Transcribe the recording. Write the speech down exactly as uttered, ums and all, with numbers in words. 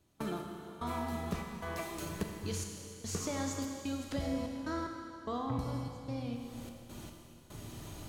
It says that you've been gone for a day.